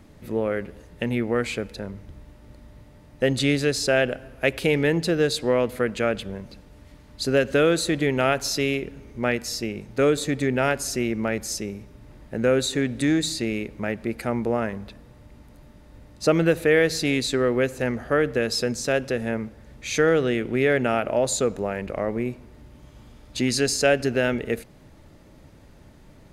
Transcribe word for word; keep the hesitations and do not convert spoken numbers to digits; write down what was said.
Lord, and he worshipped him. Then Jesus said, I came into this world for judgment, so that those who do not see might see, those who do not see might see, and those who do see might become blind. Some of the Pharisees who were with him heard this and said to him, Surely we are not also blind, are we? Jesus said to them, If